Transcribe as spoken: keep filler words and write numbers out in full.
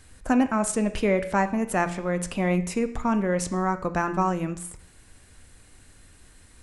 Clement Austin appeared five minutes afterwards carrying two ponderous Morocco-bound volumes.